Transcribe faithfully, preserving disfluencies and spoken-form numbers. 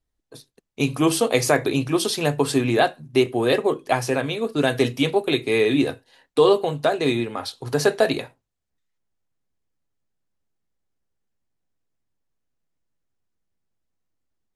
Incluso, exacto, incluso sin la posibilidad de poder vol- hacer amigos durante el tiempo que le quede de vida. Todo con tal de vivir más. ¿Usted aceptaría?